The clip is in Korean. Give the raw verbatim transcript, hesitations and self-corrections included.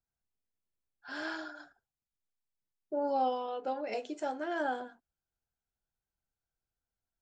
우와, 너무 애기잖아.